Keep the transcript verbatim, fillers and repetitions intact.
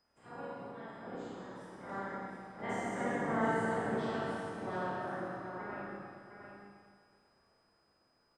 are necessary for us as Christians, or, or, or